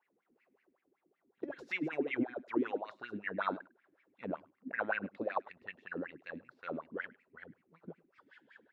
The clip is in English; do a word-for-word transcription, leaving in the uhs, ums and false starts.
See when you win three losses and you're not, you know, you're not in playoff contention or anything. So, right, right.